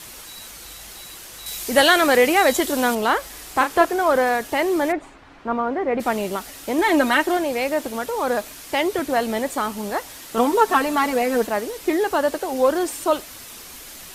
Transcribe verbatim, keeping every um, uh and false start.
இதெல்லாம் நம்ம ரெடியாக வச்சுட்டு இருந்தாங்களா டக் டக்குன்னு ஒரு டென் மினிட்ஸ் நம்ம வந்து ரெடி பண்ணிடலாம். என்ன இந்த மேக்ரோனி வேகிறதுக்கு மட்டும் ஒரு டென் டு டுவெல் மினிட்ஸ் ஆகுங்க. ரொம்ப களி மாதிரி வேக விட்டுறாதீங்க. கிள்ளு பதத்துக்கு ஒரு சொல்